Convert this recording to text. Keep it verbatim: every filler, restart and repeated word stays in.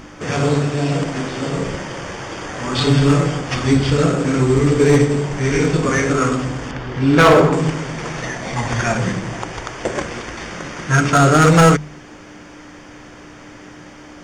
അപേക്ഷ അങ്ങനെ ഓരോരുത്തരെയും പേരെടുത്ത് പറയേണ്ടതാണ്. എല്ലാവർക്കും നമസ്കാരം. ഞാൻ സാധാരണ